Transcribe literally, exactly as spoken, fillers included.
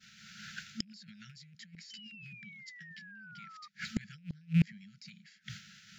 also allows you to extend your beat and cleaning gift without banging through your teeth.